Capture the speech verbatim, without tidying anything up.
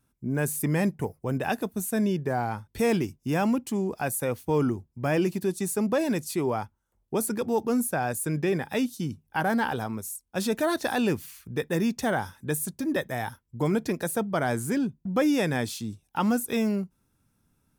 Nascimento, wanda aka fi sani da Pele, ya mutu a Sao Paulo bayan likitoci sun bayyana cewa wasu gaɓoɓinsa sun daina aiki a ranar Alhamis. A shekara ta alif da ɗari tara da sittin da ɗaya, gwamnatin ƙasar Barazil bayyana shi a matsayin